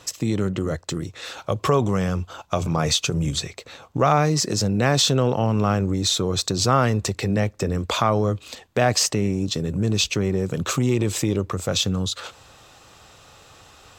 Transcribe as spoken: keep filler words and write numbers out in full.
Theater Directory, a program of Maestra Music. Rise is a national online resource designed to connect and empower backstage and administrative and creative theater professionals